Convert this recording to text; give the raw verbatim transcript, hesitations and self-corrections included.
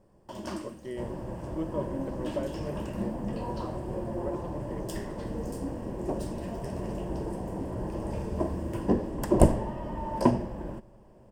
Porque justo te preguntaba eso del esfuerzo, porque